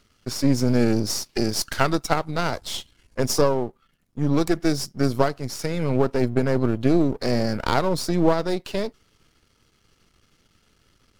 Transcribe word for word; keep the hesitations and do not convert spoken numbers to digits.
this season is is kind of top notch. And so you look at this this Vikings team and what they've been able to do, and I don't see why they can't